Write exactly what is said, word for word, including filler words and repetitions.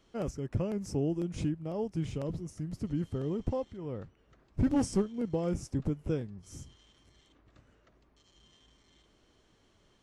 Mask-a-kind sold in cheap novelty shops and seems to be fairly popular. People certainly buy stupid things.